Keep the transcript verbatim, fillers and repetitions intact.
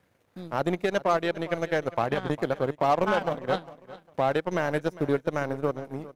അതെനിക്ക് തന്നെ പാടി അഭിനയിക്കണം എന്നൊക്കെ ആയിരുന്നു. പാടി അഭിനയിക്കില്ല, സോറി പാടുന്ന ആഗ്രഹം. പാടിയപ്പോ മാനേജർ സ്റ്റുഡിയോ എടുത്ത മാനേജർ പറഞ്ഞു, നീ